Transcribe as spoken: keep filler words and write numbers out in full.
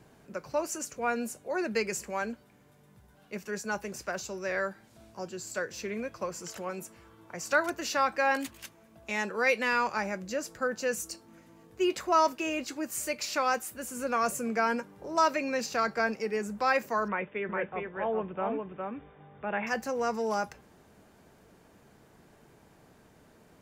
the closest ones or the biggest one. If there's nothing special there, I'll just start shooting the closest ones. I start with the shotgun, and right now I have just purchased the twelve gauge with six shots. This is an awesome gun. Loving this shotgun. It is by far my favorite, my favorite of all of them. All of them. But I had to level up